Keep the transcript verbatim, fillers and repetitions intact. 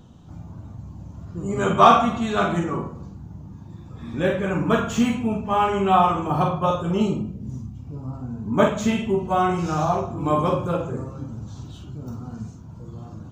इवें बाकी चीज़ां गिनो, लेकिन मच्छी को पानी नाल मोहब्बत नहीं, मच्छी को पानी नाल मवद्दत है।